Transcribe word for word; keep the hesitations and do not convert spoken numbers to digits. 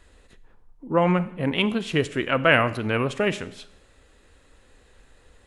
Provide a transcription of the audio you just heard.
Roman and English history abounds in illustrations.